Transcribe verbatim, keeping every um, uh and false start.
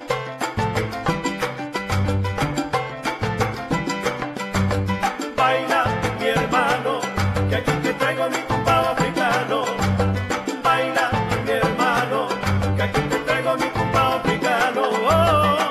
Baila, mi hermano, que aquí te traigo mi tumbao africano. Baila, mi hermano, que aquí te traigo mi tumbao africano. Oh.